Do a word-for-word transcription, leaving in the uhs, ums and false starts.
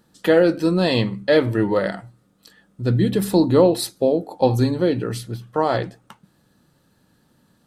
carried the name everywhere. The beautiful girl spoke of the invaders with pride.